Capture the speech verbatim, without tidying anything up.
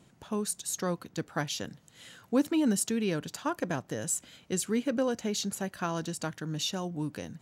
post-stroke depression. With me in the studio to talk about this is rehabilitation psychologist Doctor Michelle Woogan.